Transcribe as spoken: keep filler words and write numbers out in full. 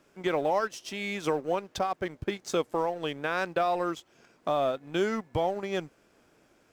can get a large cheese or one topping pizza for only nine dollars. Uh, new bone-in